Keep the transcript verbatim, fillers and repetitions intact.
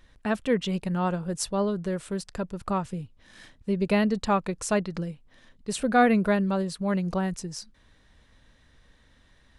After Jake and Otto had swallowed their first cup of coffee, they began to talk excitedly, disregarding grandmother's warning glances.